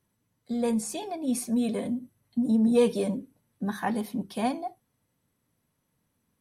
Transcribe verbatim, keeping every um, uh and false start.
Llan sin n yismilen n yimyagen mxalafen kan.